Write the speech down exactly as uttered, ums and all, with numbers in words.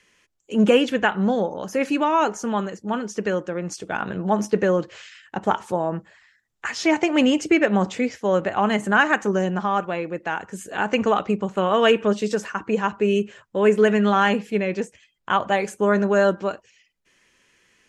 engage with that more. So if you are someone that wants to build their Instagram and wants to build a platform, actually, I think we need to be a bit more truthful, a bit honest. And I had to learn the hard way with that, because I think a lot of people thought, oh, April, she's just happy, happy, always living life, you know, just out there exploring the world. But